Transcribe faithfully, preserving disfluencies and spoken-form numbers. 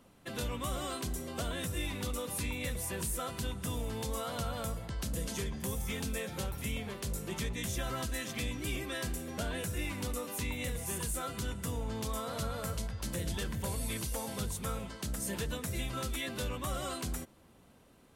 Dormëm, hajdi o nociem se sa të dua. Dhe gjoj putjen me dhatime, dhe gjoj të qara dhe shgënjime. Hajdi o nociem se sa të dua. Telefoni po më qmën, se vetëm ti më vjen dormëm.